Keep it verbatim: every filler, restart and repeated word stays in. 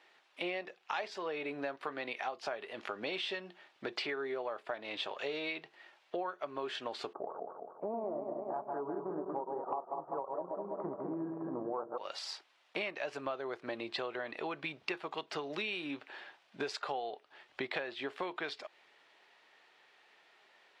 and isolating them from any outside information, material or financial aid, or emotional support. And after leaving the cult, they often feel empty, confused, and worthless. And as a mother with many children, it would be difficult to leave this cult because you're focused